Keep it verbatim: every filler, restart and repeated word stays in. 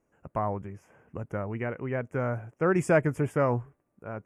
Apologies. But uh, we got we got uh, thirty seconds or so uh,